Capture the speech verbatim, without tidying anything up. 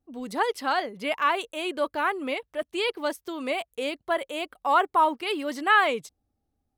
बूझल छल जे आइ एहि दोकानमे प्रत्येक वस्तुमे एक पर एक आओर पाउके योजना अछि?